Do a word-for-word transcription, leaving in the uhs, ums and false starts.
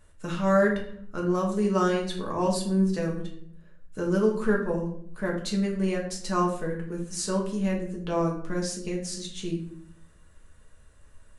The hard, unlovely lines were all smoothed out. The little cripple crept timidly up to Telford with the sulky head of the dog pressed against his cheek.